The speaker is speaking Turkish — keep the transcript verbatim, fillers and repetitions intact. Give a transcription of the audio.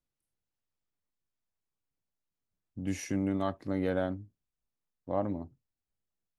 Düşündüğün aklına gelen var mı?